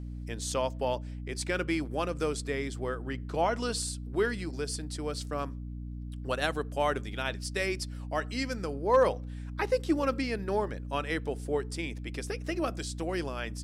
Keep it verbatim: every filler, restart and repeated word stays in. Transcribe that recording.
in softball. It's going to be one of those days where, regardless where you listen to us from, whatever part of the United States or even the world, I think you want to be in Norman on April fourteenth, because think, think about the storylines